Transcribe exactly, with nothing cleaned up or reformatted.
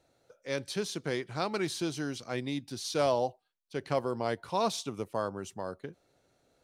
anticipate how many scissors I need to sell to cover my cost of the farmer's market,